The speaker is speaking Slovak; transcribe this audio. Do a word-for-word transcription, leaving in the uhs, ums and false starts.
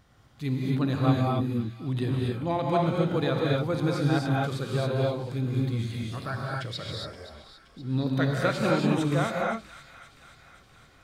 tým úplne hlavným úderom. No ale poďme po poriadku, povedzme si najprv, čo sa dialo uplynulý týždeň. No tak, čo sa dialo? No tak začneme od Ruska.